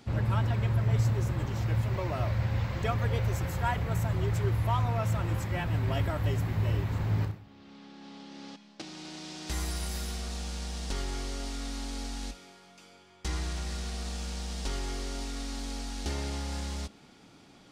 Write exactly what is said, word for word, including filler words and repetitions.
Our contact information is in the description below. And don't forget to subscribe to us on YouTube, follow us on Instagram, and like our Facebook page.